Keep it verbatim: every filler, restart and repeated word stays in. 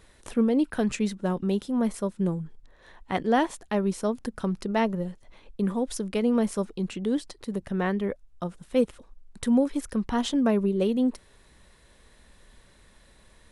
through many countries without making myself known. At last I resolved to come to Baghdad, in hopes of getting myself introduced to the commander of the faithful, to move his compassion by relating